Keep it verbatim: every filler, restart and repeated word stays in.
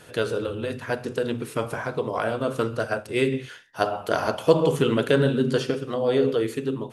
كذا. لو لقيت حد تاني بيفهم في حاجة معينة، فانت هت ايه هت هتحطه في المكان اللي انت شايف ان هو يقدر يفيد المجتمع.